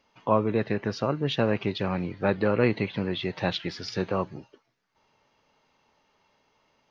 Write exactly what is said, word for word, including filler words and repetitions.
قابلیت اتصال به شبکه جهانی و دارای تکنولوژی تشخیص صدا بود.